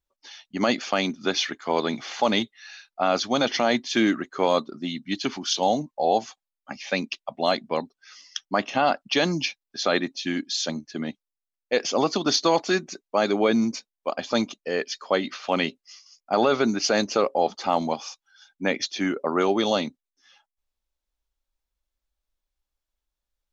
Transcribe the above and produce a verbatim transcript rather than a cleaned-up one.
You might find this recording funny, as when I tried to record the beautiful song of, I think, a blackbird, my cat Ginge decided to sing to me. It's a little distorted by the wind, but I think it's quite funny. I live in the centre of Tamworth, next to a railway line.